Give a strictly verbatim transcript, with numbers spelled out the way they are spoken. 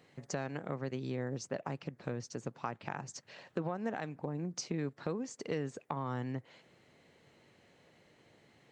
I've done over the years that I could post as a podcast. The one that I'm going to post is on